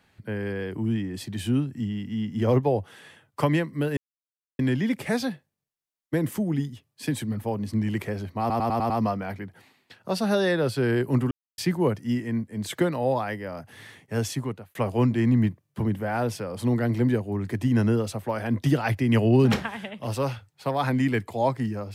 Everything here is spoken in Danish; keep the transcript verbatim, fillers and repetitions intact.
øh, ude i City Syd i, i, i Aalborg, kom hjem med en, en, en lille kasse med en fugl i. Sindssygt, man får den i sådan en lille kasse. Meget, meget, meget, meget, meget mærkeligt. Og så havde jeg ellers øh, undulater Sigurd i en, en skøn overrække, og jeg havde Sigurd, der fløj rundt inde i mit, på mit værelse, og så nogle gange glemte jeg at rulle gardiner ned, og så fløj han direkte ind i roden. Nej. Og så, så var han lige lidt groggy, og